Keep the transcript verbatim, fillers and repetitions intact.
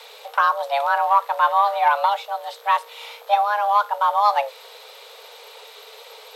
problems. They want to walk above all your emotional distress. They want to walk above all the